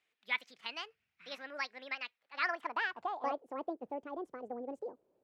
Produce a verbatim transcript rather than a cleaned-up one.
Do you have to keep ten then? Because when we like when we might not, I don't know when he's coming back. Okay, right. So I think the third tight end spot is the one you're going to steal.